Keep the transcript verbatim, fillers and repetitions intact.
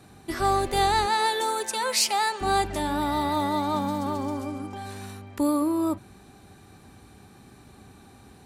以后的路就什么都不